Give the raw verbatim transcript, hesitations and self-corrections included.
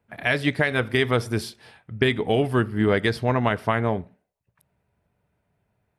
as you kind of gave us this big overview, I guess one of my final